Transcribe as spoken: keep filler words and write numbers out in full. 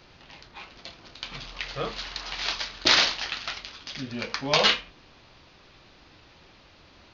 Ça. Deuxième fois.